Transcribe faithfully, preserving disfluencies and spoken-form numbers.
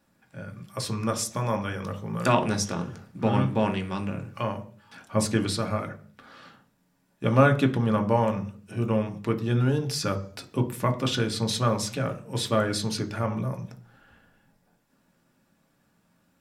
Alltså nästan andra generationer. Ja, nästan. Barn, mm. Barninvandrare. Ja. Han skriver så här. Jag märker på mina barn hur de på ett genuint sätt uppfattar sig som svenskar och Sverige som sitt hemland.